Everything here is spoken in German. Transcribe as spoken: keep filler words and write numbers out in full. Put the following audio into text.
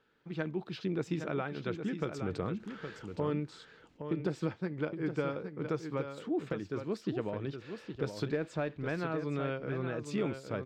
habe ich ein Buch geschrieben, das hieß Allein unter Spielplatzmüttern. Und Und das war dann da, das war zufällig, das wusste ich aber auch nicht, dass zu der Zeit Männer so eine, so eine Erziehungszeit